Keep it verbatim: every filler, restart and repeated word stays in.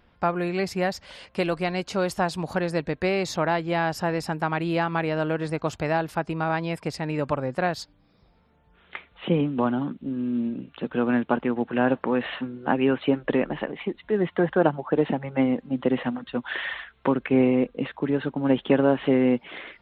Pablo Iglesias, que lo que han hecho estas mujeres del P P, Soraya Sáez de Santamaría, María Dolores de Cospedal, Fátima Báñez, que se han ido por detrás. Sí, bueno, yo creo que en el Partido Popular pues ha habido siempre, esto, esto de las mujeres a mí me, me interesa mucho, porque es curioso cómo la izquierda se